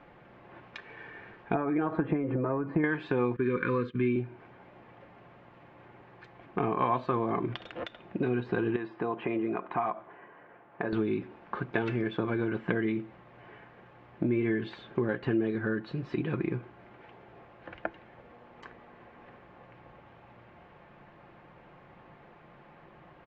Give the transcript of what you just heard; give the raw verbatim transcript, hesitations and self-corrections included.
Uh, we can also change modes here. So if we go L S B, uh, also um, notice that it is still changing up top as we click down here. So if I go to thirty meters, we're at ten megahertz in C W.